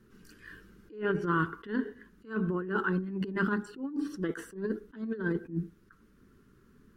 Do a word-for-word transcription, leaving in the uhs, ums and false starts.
Er sagte, er wolle einen Generationswechsel einleiten.